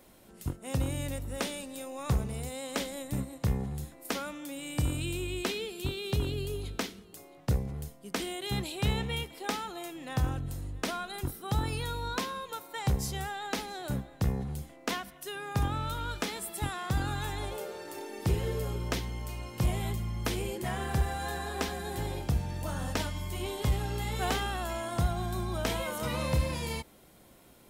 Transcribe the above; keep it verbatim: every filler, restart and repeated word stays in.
and anything you wanted from me. You didn't hear me calling out, calling for your warm affection. After all this time, you can't deny what I'm feeling. Oh, oh. It's real.